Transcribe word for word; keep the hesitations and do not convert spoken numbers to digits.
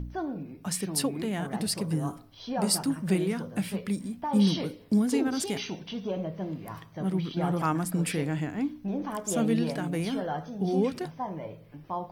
Og step to, det er, at du skal vide, hvis du vælger at forblive i nuet, uanset hvad der sker, når du, når du rammer sådan en trigger her, ikke? Så vil der være otte